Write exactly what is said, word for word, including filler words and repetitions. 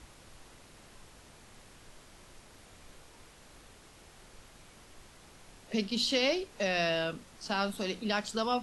Peki şey, e, sen söyle, ilaçlama